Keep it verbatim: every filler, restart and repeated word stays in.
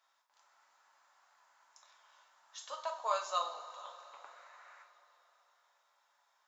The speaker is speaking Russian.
Что такое залупа?